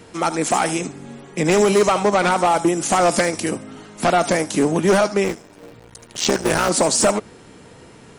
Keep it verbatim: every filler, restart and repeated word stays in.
Magnify him. In him we live and move and have our being. Father, thank you. Father, thank you. Will you help me shake the hands of seven